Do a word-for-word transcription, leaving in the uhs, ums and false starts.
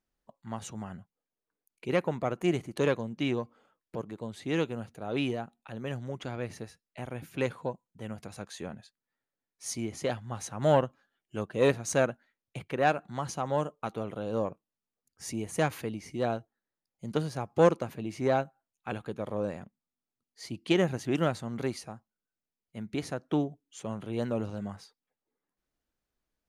más humano. Quería compartir esta historia contigo porque considero que nuestra vida, al menos muchas veces, es reflejo de nuestras acciones. Si deseas más amor, lo que debes hacer es crear más amor a tu alrededor. Si deseas felicidad, entonces aporta felicidad a los que te rodean. Si quieres recibir una sonrisa, empieza tú sonriendo a los demás.